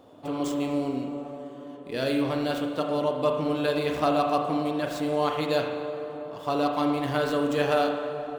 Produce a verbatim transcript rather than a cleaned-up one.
المسلمون يا أيها الناس اتقوا ربكم الذي خلقكم من نفس واحدة وخلق منها زوجها